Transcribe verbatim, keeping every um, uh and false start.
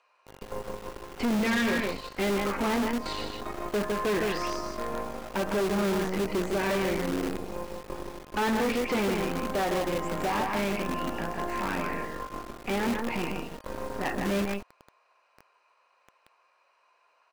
to nourish and quench the thirst of the ones who desire you, understanding that it is that agony of the fire and pain that makes